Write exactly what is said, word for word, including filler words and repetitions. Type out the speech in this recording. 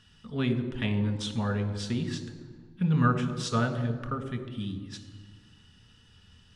Finally the pain and smarting ceased, and the merchant's son had perfect ease.